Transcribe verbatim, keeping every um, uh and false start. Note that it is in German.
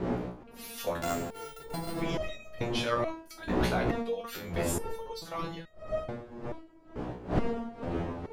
Vorname lebe in Pinjarra, einem kleinen Dorf im Westen von Australien.